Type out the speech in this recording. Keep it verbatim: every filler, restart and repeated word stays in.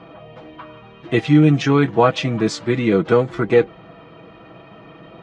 If you enjoyed watching this video, don't forget